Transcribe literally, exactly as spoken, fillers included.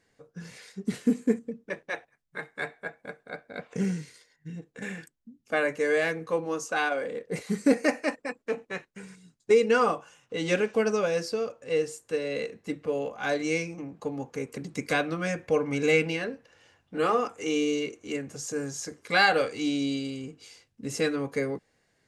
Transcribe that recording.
Para que vean cómo sabe. Sí, no, eh, yo recuerdo eso, este, tipo, alguien como que criticándome por millennial, ¿no? Y, y entonces, claro, y diciéndome que